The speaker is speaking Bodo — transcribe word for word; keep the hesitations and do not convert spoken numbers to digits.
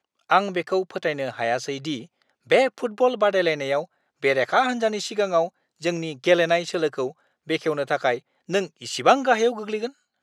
आं बेखौ फोथायनो हायासै दि बे फुटबल बादायलायनायाव बेरेखा हान्जानि सिगाङाव जोंनि गेलेनाय सोलोखौ बेखेवनो थाखाय नों इसिबां गाहायाव गोग्लैगोन!